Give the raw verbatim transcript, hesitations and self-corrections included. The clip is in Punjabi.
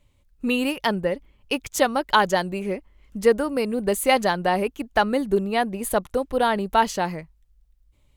ਮੇਰੇ ਅੰਦਰ ਇੱਕ ਚਮਕ ਆ ਜਾਂਦੀ ਹੈ ਜਦੋਂ ਮੈਨੂੰ ਦੱਸਿਆ ਜਾਂਦਾ ਹੈ ਕੀ ਤਾਮਿਲ ਦੁਨੀਆ ਦੀ ਸਭ ਤੋਂ ਪੁਰਾਣੀ ਭਾਸ਼ਾ ਹੈ।